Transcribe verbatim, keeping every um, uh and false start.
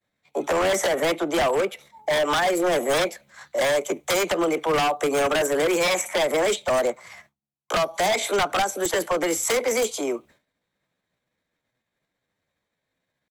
Então esse evento, dia oito, é mais um evento é, que tenta manipular a opinião brasileira e reescrever a história. Protesto na Praça dos Três Poderes sempre existiu.